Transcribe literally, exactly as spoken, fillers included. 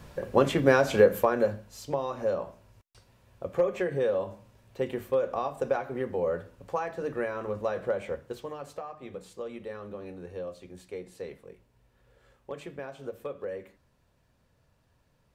Once you've mastered it, find a small hill. Approach your hill, take your foot off the back of your board, apply it to the ground with light pressure. This will not stop you, but slow you down going into the hill so you can skate safely. Once you've mastered the foot brake,